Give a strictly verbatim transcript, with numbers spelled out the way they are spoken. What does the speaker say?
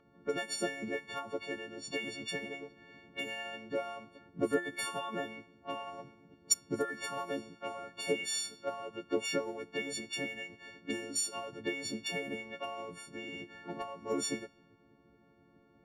The next step to get complicated is daisy chaining, and um, the very common, um, the very common uh, case uh, that they'll show with daisy chaining is uh, the daisy chaining of the uh, Mosey